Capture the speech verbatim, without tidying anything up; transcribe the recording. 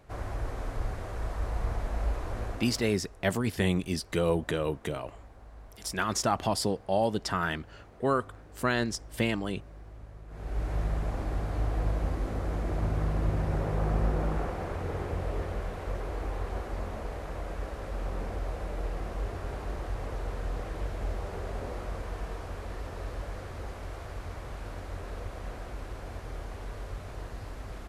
These days, everything is go, go, go. It's nonstop hustle all the time. Work, friends, family.